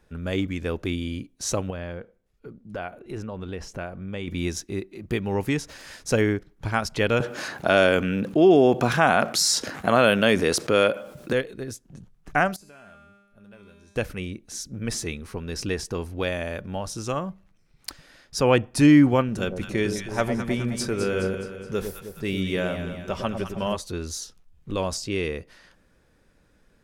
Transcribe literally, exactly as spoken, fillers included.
maybe there'll be somewhere that isn't on the list that maybe is a bit more obvious. So perhaps Jeddah, um, or perhaps, and I don't know this, but there, there's Amsterdam and the Netherlands is definitely missing from this list of where masters are. So I do wonder, because having been to the the the um, the hundredth Masters last year,